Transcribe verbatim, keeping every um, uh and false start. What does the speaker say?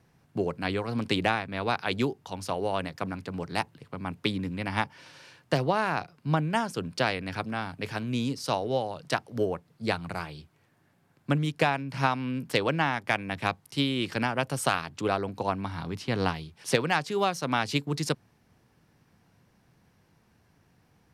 โหวตนายกรัฐมนตรีได้แม้ว่าอายุของสวเนี่ยกำลังจะหมดแล้วประมาณปีหนึ่งเนี่ยนะฮะแต่ว่ามันน่าสนใจนะครับนะในครั้งนี้สวจะโหวตอย่างไรมันมีการทำเสวนากันนะครับที่คณะรัฐศาสตร์จุฬาลงกรณ์มหาวิทยาลัยเสวนาชื่อว่าสมาชิกวุฒิสภา